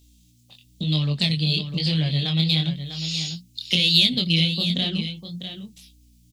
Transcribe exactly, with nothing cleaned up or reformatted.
No lo cargué, no lo mi celular en la mañana, creyendo que iba a encontrarlo.